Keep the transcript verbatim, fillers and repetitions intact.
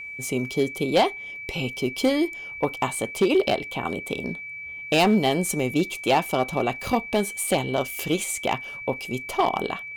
enzym Q tio, P Q Q och acetyl-L-karnitin. Ämnen som är viktiga för att hålla kroppens celler friska och vitala.